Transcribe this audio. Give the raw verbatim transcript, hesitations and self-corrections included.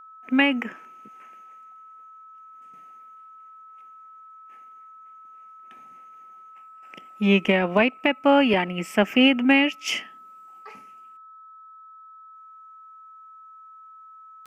Meg. ये गया white paper यानी सफ़ेद मिर्च।